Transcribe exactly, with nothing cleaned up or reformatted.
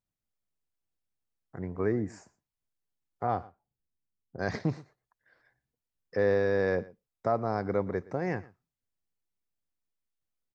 Em inglês? Ah, é, é, tá na Grã-Bretanha?